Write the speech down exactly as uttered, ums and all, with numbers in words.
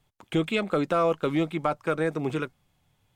क्योंकि हम कविता और कवियों की बात कर रहे हैं तो मुझे लग